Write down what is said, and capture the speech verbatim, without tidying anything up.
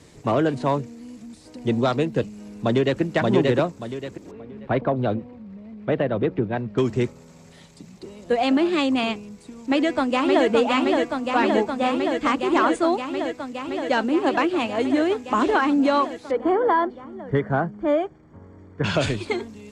Mở lên soi, nhìn qua miếng thịt mà như đeo kính trắng luôn vậy đó. Phải công nhận mấy tay đầu bếp Trường Anh cừ thiệt. Tụi em mới hay nè. Mấy đứa con gái lời đi ăn, mấy đứa con gái lời con gái mấy đứa thả cái giỏ xuống, chờ mấy người bán hàng ở dưới bỏ đồ ăn vô rồi kéo lên. Thiệt hả? Thiệt. Trời.